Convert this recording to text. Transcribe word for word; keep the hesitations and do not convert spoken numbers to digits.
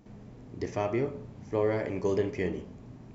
De Fabio Flora and Golden Peony